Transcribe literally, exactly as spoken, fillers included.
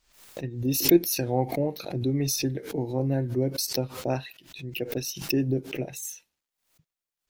Elle dispute ses rencontres à domicile au Ronald Webster Park d'une capacité de places.